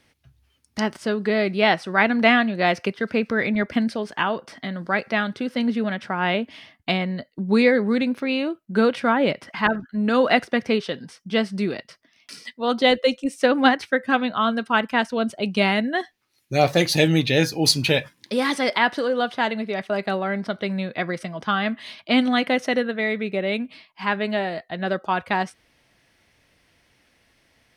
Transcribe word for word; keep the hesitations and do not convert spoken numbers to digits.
That's so good. Yes, write them down, you guys. Get your paper and your pencils out and write down two things you want to try. And we're rooting for you. Go try it. Have no expectations. Just do it. Well, Jed, thank you so much for coming on the podcast once again. No, thanks for having me, Jazz. Awesome chat. Yes, I absolutely love chatting with you. I feel like I learn something new every single time. And like I said at the very beginning, having a another podcast